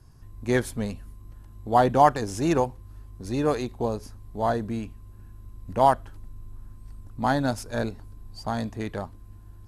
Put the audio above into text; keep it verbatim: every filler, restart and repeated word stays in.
gives me y dot is zero, zero equals y b dot minus L sin theta